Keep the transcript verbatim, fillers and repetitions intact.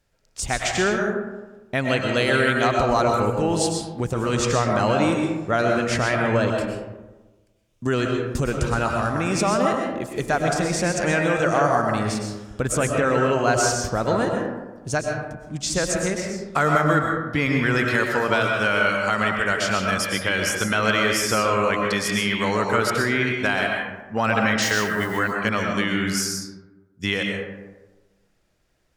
texture and like layering up a lot of vocals with a really strong melody rather than trying to like really put a ton of harmonies on it, if, if that makes any sense. I mean, I know there are harmonies, but it's like they're a little less prevalent. Is that, would you say that's the case? I remember being really careful about the harmony production on this because the melody is so like Disney roller coastery that wanted to make sure we weren't going to lose the